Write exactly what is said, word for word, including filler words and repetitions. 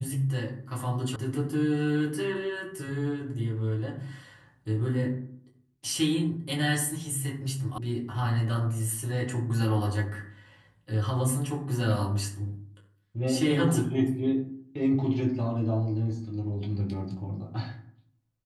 müzik de kafamda çok tı tı tı tı tı diye böyle e, böyle şeyin enerjisini hissetmiştim. Bir hanedan dizisi ve çok güzel olacak. E, havasını çok güzel almıştım. Ve Şey en hatır kudretli en kudretli hanedanlı Lannister'lar olduğunu da gördük orada.